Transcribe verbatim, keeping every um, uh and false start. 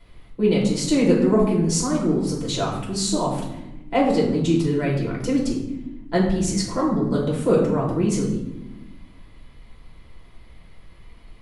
We noticed too that the rock in the sidewalls of the shaft was soft, evidently due to the radioactivity, and pieces crumbled underfoot rather easily.